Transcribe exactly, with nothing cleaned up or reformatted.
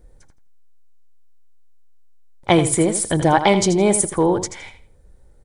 A C E S and our engineer support